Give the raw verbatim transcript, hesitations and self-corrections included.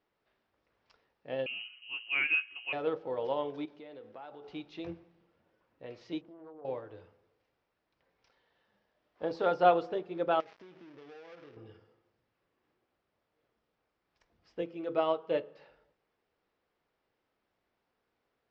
And together for a long weekend of Bible teaching and seeking the Lord. And so as I was thinking about seeking the Lord, and thinking about that